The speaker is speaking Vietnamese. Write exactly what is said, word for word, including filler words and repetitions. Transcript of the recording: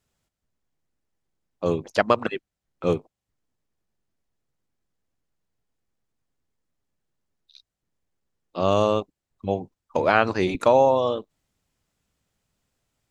Ừ, chấm bấm điểm. Ừ. ờ Còn Hội An thì có